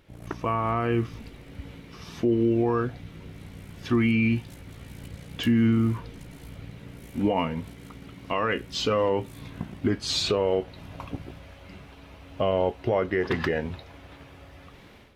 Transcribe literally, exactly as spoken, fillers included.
Five, four, three, two, one. All right, so let's uh, uh, plug it again.